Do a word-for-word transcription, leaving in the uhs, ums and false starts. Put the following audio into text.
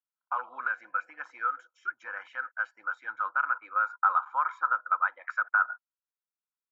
Algunes investigacions suggereixen estimacions alternatives a la força de treball acceptada.